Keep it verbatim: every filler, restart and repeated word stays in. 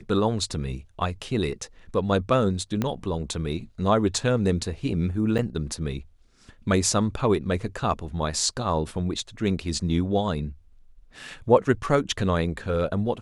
belongs to me, I kill it, but my bones do not belong to me, and I return them to him who lent them to me. May some poet make a cup of my skull from which to drink his new wine. What reproach can I incur, and what